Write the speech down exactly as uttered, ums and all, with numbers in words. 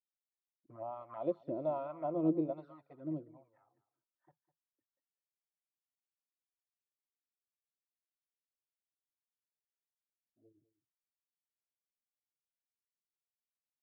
ما معلش أنا يا عم أنا راجل أنا ذوقي كده، أنا مجنون يا عم. إمم.